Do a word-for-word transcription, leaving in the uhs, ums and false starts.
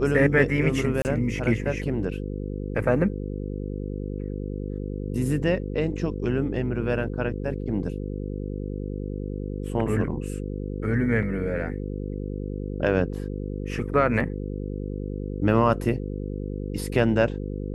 Sevmediğim için veren silmiş karakter geçmişim. Kimdir? Efendim? Dizide en çok ölüm emri veren karakter kimdir? Son ölüm, sorumuz. Ölüm emri veren. Evet. Şıklar ne? Memati, İskender,